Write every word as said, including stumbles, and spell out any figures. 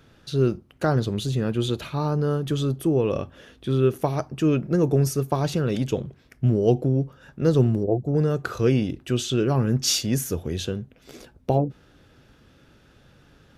是干了什么事情呢？就是他呢，就是做了，就是发，就是那个公司发现了一种蘑菇，那种蘑菇呢可以就是让人起死回生，包